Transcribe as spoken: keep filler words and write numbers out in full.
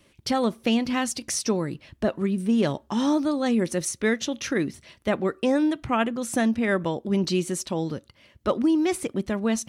tell a fantastic story, but reveal all the layers of spiritual truth that were in the prodigal son parable when Jesus told it. But we miss it with our Western